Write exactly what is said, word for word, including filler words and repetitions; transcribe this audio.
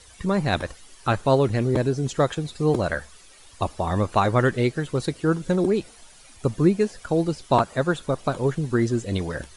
To my habit, I followed Henrietta's instructions to the letter. A farm of five hundred acres was secured within a week. The bleakest, coldest spot ever swept by ocean breezes anywhere,